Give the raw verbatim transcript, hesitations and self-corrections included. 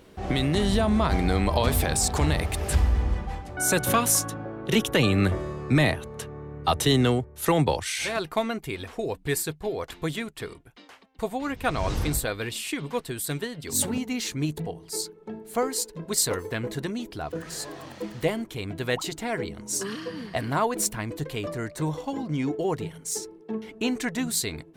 Med nya Magnum A F S Connect. Sätt fast, rikta in, mät. Attino från Bosch. Välkommen till H P Support på YouTube. På vår kanal finns över tjugo tusen videos. Swedish meatballs. First we served them to the meat lovers. Then came the vegetarians. And now it's time to cater to a whole new audience. Introducing